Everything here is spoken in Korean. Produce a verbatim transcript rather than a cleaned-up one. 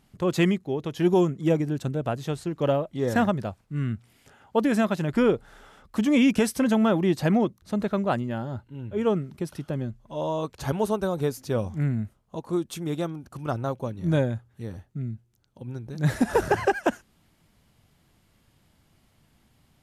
더 재밌고 더 즐거운 이야기들 전달받으셨을 거라 예. 생각합니다. 음. 어떻게 생각하시나요? 그 그중에 이 게스트는 정말 우리 잘못 선택한 거 아니냐 음. 이런 게스트 있다면 어 잘못 선택한 게스트요. 음. 어 그 지금 얘기하면 그분 안 나올 거 아니에요. 네. 예. 음. 없는데.